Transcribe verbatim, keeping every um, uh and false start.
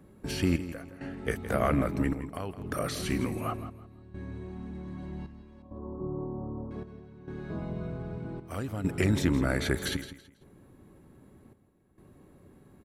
Siitä, että annat minun auttaa sinua. Aivan ensimmäiseksi